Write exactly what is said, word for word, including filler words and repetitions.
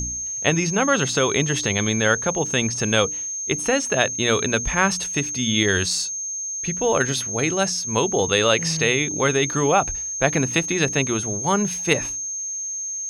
And these numbers are so interesting. I mean, there are a couple of things to note. It says that, you know, in the past fifty years, people are just way less mobile. They like mm-hmm. stay where they grew up. Back in the fifties, I think it was one-fifth.